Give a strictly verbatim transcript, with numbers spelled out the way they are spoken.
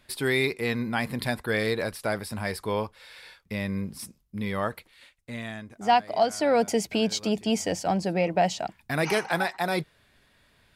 history in ninth and tenth grade at Stuyvesant High School in New York. And Zach I, also uh, wrote his PhD thesis on Zubair Basha. And I get and I and I